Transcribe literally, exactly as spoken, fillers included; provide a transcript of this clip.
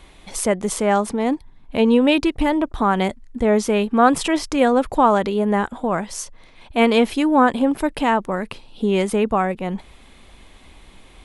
said the salesman, "and you may depend upon it, there's a monstrous deal of quality in that horse, and if you want him for cab work, he is a bargain."